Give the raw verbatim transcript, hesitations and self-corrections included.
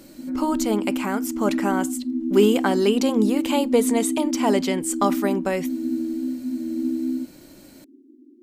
Porting Accounts Podcast. We are leading U K business intelligence, offering both